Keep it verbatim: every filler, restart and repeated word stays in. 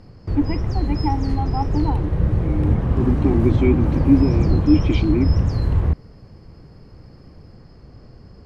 Bize kısaca kendinden bahseder misin? Adım Tolga, soyadım Titiz, otuz üç yaşındayım.